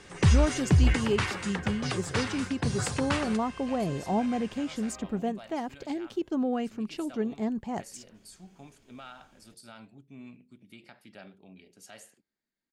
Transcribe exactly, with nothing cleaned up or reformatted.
Georgia's D B H D D is urging people to store and lock away all medications to prevent theft and keep them away from children and pets.